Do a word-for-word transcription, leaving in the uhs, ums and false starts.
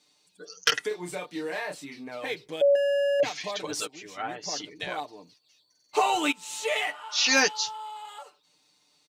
If it was up your ass, you'd know. Hey, bud. You're not part of the solution. You're part of the problem. Holy shit! Shit!